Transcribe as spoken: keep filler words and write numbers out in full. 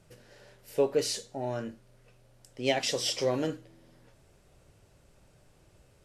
focus on the actual strumming.